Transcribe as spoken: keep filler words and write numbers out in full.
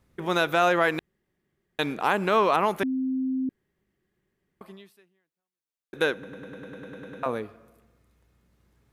people in that valley right now, and I know, I don't think, how can you sit here and tell me that valley?